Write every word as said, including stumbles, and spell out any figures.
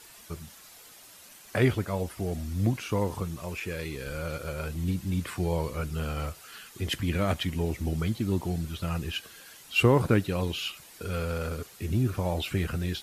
eigenlijk al voor moet zorgen als jij uh, uh, niet, niet voor een uh, inspiratieloos momentje wil komen te staan, is zorg dat je als, uh, in ieder geval als veganist,